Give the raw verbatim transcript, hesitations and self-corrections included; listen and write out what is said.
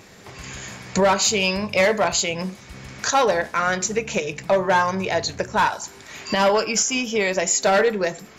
brushing, airbrushing color onto the cake around the edge of the clouds. Now what you see here is I started with